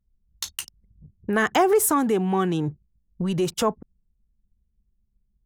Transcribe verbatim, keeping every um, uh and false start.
Na every Sunday morning we dey chop